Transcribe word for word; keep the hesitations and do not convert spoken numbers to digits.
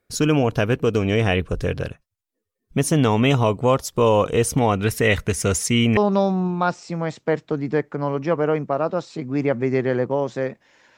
اصول مرتبط با دنیای هری پاتر داره. مثل نامه هاگوارتس با اسم و آدرس اختصاصی. Sono un massimo esperto di tecnologia, però ho imparato a seguire e a vedere le cose